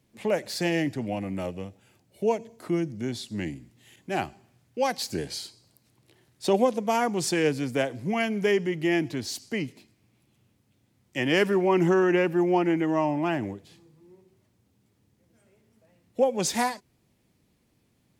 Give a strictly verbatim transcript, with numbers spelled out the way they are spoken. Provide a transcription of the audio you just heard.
perplexed, saying to one another, what could this mean? Now, watch this. So what the Bible says is that when they began to speak, and everyone heard everyone in their own language, what was happening?